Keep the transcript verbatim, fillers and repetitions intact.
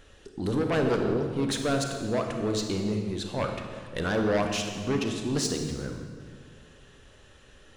Little by little, he expressed what was in his heart, and I watched Bridget listening to him.